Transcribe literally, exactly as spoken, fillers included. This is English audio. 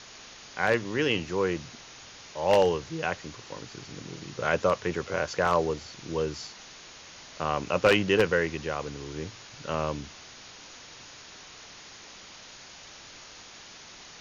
I really enjoyed all of the acting performances in the movie, but I thought Pedro Pascal was was um, I thought he did a very good job in the movie. Um,